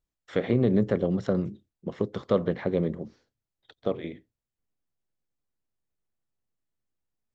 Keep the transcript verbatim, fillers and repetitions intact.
في حين ان انت لو مثلا المفروض تختار بين حاجة منهم، تختار ايه؟